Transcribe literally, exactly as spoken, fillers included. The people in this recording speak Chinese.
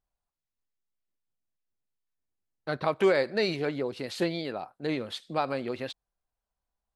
那他对那时候有些生意了，那有慢慢有些。